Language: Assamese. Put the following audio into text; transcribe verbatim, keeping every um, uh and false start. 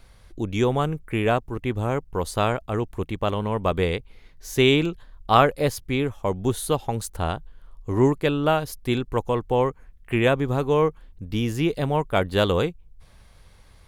উদীয়মান ক্ৰীড়া প্ৰতিভাৰ প্ৰচাৰ আৰু প্ৰতিপালনৰ বাবে চেইল আৰ.এছ.পি.ৰ সৰ্বোচ্চ সংস্থা ৰুৰকেলা ষ্টীল প্ৰকল্পৰ ক্ৰীড়া বিভাগৰ ডি জি এম-ৰ কাৰ্যালয়